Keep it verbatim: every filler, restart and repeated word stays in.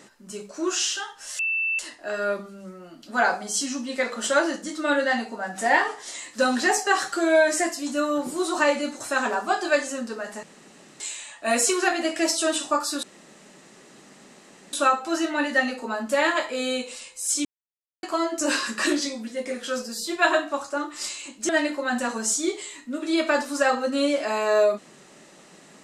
des couches. Euh, voilà, mais si j'oublie quelque chose, dites-moi le dans les commentaires. Donc j'espère que cette vidéo vous aura aidé pour faire la boîte de valise de matériel. Euh, si vous avez des questions sur quoi que ce soit, posez-moi les dans les commentaires. Et si vous vous rendez compte que j'ai oublié quelque chose de super important, dites-moi dans les commentaires aussi. N'oubliez pas de vous abonner. Euh